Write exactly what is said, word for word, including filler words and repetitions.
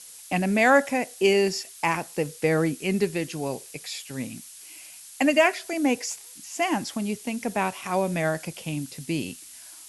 And America is at the very individual extreme. And it actually makes sense when you think about how America came to be.